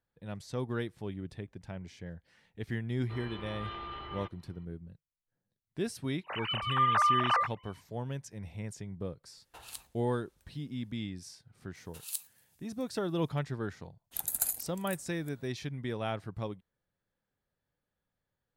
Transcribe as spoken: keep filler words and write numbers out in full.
And I'm so grateful you would take the time to share. If you're new here today, welcome to the movement. This week, we're continuing a series called Performance Enhancing Books, or P E Bs for short. These books are a little controversial. Some might say that they shouldn't be allowed for public